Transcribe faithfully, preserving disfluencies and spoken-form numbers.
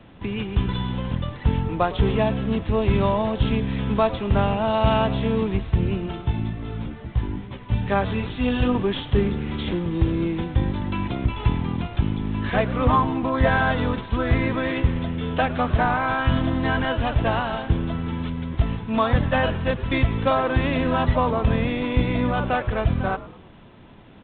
Бачу ясні твої очі, бачу наче у вісні. Скажи, чи любиш ти, чи ні. Хай кругом буяють сливи, та кохання не згаса. Моє серце підкорила, полонила та краса.